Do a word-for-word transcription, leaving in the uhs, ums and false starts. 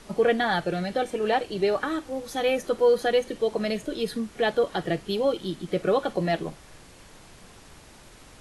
no ocurre nada, pero me meto al celular y veo, ah, puedo usar esto, puedo usar esto y puedo comer esto, y es un plato atractivo y, y te provoca comerlo.